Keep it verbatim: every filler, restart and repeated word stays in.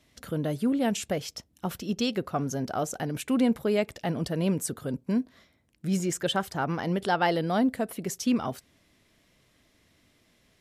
Gründer Julian Specht auf die Idee gekommen sind, aus einem Studienprojekt ein Unternehmen zu gründen, wie sie es geschafft haben, ein mittlerweile neunköpfiges Team aufzubauen.